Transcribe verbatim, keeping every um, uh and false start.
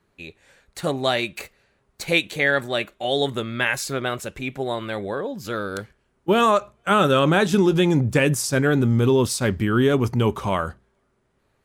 to, like, take care of, like, all of the massive amounts of people on their worlds, or? Well, I don't know. Imagine living in dead center in the middle of Siberia with no car.